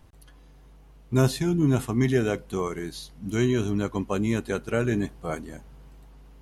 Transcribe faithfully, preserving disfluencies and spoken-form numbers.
Nació en una familia de actores, dueños de una compañía teatral en España.